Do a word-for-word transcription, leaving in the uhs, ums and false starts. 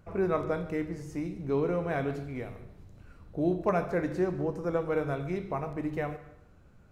ഇത് നടത്താൻ K P C C ഗൗരവമായി ആലോചിക്കുകയാണ്. കൂപ്പൺ അച്ചടിച്ച് ബൂത്ത് തലം വരെ നൽകി പണം പിരിക്കാം.